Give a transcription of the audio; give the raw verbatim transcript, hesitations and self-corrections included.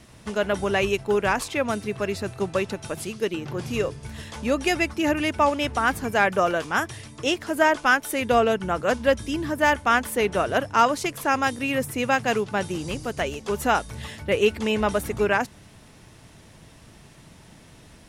गर्न बोलाइएको राष्ट्रिय मन्त्री परिषदको बैठकपछि गरिएको थियो। योग्य व्यक्तिहरूले पाउने पाँच हजार डलरमा एक हजार पाँच सय डलर नगद र तीन हजार पाँच सय डलर आवश्यक सामग्री र सेवाका रूपमा दिइने बताइएको छ र एक मेमा बसेको राष्ट्र